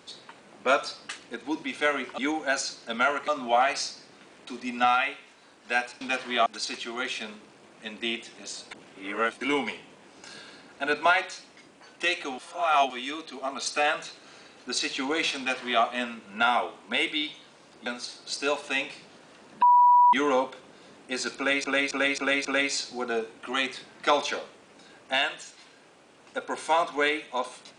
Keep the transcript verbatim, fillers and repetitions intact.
But it would be very you as American unwise to deny that that we are the situation indeed is here gloomy. And it might take a while for you to understand the situation that we are in now. Maybe you still think that Europe is a place, place, place, place, place with a great culture and a profound way of